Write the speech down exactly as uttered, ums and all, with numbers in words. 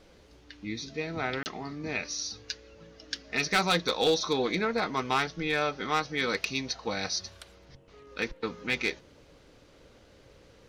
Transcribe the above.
use the damn ladder on this. And it's got like the old school, you know what that reminds me of? It reminds me of like King's Quest. Like to make it